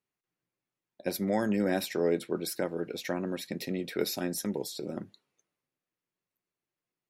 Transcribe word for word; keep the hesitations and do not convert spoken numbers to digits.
As more new asteroids were discovered, astronomers continued to assign symbols to them.